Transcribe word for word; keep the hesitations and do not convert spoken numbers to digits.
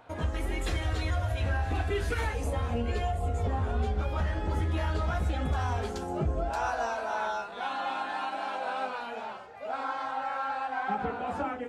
Pasaje